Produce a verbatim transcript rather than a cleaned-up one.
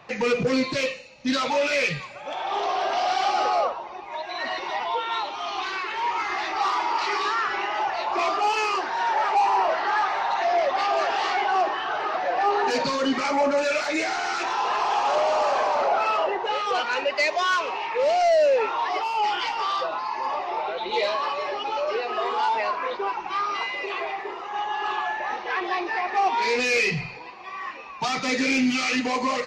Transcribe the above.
Politik tidak boleh. Itu dibangun oleh rakyat. Kami cebong. Dia, dia mau rakyat. Ini Partai Gerindra di Bogor.